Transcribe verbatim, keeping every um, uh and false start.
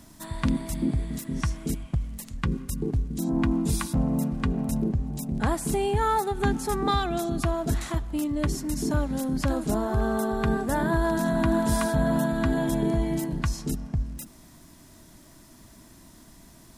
I see all of the tomorrows, all the happiness and sorrows of our lives.